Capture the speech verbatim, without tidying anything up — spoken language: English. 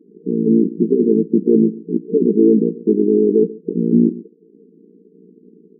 Um, because other people incredibly invested in all this. Um,